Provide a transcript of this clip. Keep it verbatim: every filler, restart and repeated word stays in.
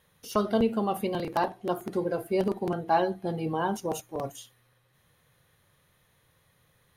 Sol tenir com a finalitat la fotografia documental d'animals o esports.